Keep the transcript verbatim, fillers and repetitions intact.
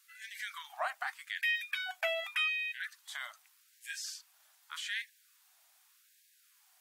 and you can go right back again to this shape.